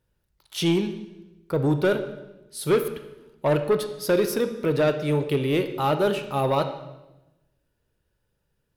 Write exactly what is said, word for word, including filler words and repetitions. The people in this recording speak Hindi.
चील, कबूतर, स्विफ्ट और कुछ सरीसृप प्रजातियों के लिए आदर्श आवास